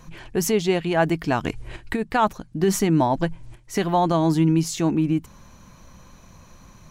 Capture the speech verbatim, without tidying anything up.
Le C G R I a déclaré que quatre de ses membres servant dans une mission militaire